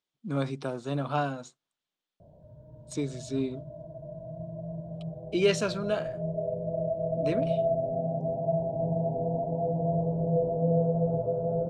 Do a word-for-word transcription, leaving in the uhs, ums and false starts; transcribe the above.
Nuevecitas enojadas. Sí, sí, sí. Y esa es una dime.